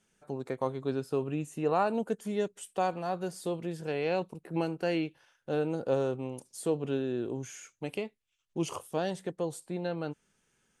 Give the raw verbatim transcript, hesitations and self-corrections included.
publiquei qualquer coisa sobre isso e lá nunca devia postar nada sobre Israel porque mantei uh, uh, sobre os, como é que é? Os reféns que a Palestina mantém